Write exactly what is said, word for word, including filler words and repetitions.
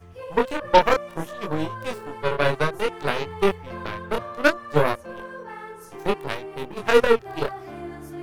मुझे बहुत खुशी हुई कि सुपरवाइजर ने क्लाइंट के फीडबैक पर तुरंत जवाब दिया। उसने क्लाइंट ने भी हाईलाइट किया